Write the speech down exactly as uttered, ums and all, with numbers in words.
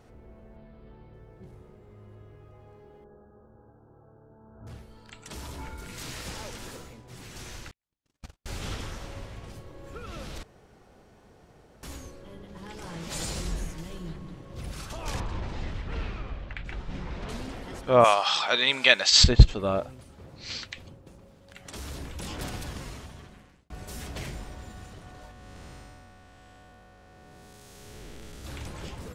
Oh, I didn't even get an assist for that.